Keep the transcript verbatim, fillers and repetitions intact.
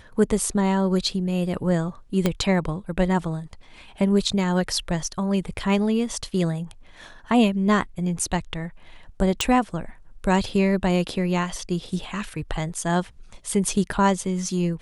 with the smile which he made at will, either terrible or benevolent, and which now expressed only the kindliest feeling. "I am not an inspector, but a traveler, brought here by a curiosity he half repents of, since he causes you